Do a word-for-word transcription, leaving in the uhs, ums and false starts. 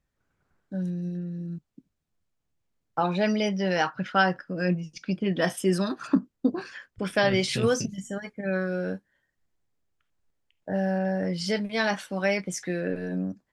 Hum, alors j'aime les deux. Après, il faudra euh, discuter de la saison pour faire les choses. Mais c'est vrai que euh, j'aime bien la forêt parce que